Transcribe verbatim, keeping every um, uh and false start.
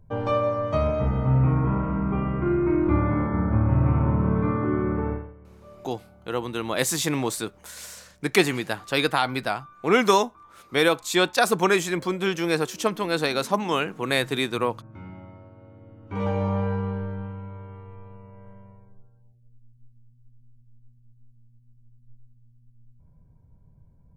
꼭 여러분들 뭐 애쓰시는 모습 느껴집니다. 저희가 다 압니다. 오늘도 매력 쥐어짜서 보내주시는 분들 중에서 추첨 통해서 저희가 선물 보내드리도록.